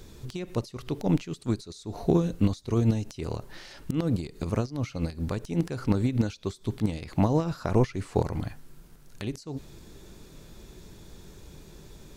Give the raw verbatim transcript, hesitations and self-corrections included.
Под сюртуком чувствуется сухое, но стройное тело. Ноги в разношенных ботинках, но видно, что ступня их мала, хорошей формы. Лицо